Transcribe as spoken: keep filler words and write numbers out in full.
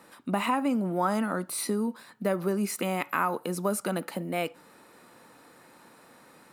But having one or two that really stand out is what's going to connect.